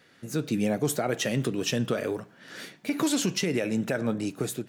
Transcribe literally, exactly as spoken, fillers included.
ti viene a costare cento duecento euro. Che cosa succede all'interno di questo